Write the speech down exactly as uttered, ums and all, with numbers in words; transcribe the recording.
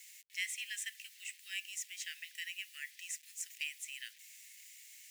जैसी लहसुन की खुशबू आएगी इसमें शामिल करेंगे वन टीस्पून सफ़ेद ज़ीरा।